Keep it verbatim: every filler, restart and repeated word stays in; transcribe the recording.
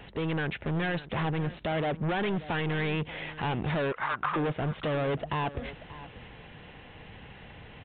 being an entrepreneur, having a startup, running Finery, um, her, her Cool with on Steroids app.